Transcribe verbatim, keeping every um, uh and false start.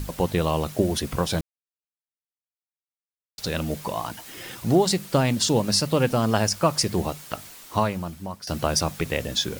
potilaalla kuusi prosenttia mukaan. Vuosittain Suomessa todetaan lähes kaksituhatta haiman, maksan tai sappiteiden syöpää.